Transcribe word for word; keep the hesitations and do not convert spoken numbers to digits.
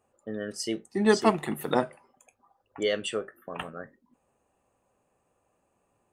And then see. Can you do a see. pumpkin for that? Yeah, I'm sure I can find one though.